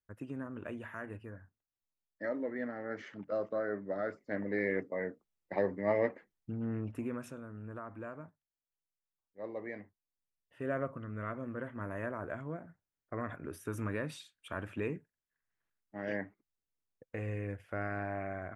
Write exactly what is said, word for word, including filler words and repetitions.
ما تيجي نعمل اي حاجة كده؟ يلا بينا يا باشا. انت طيب عايز تعمل ايه؟ طيب في حاجة في دماغك؟ مم، تيجي مثلا نلعب لعبة. يلا بينا. في لعبة كنا بنلعبها امبارح مع العيال على القهوة. طبعا الأستاذ ما جاش، مش عارف ليه. ايه؟ آه ف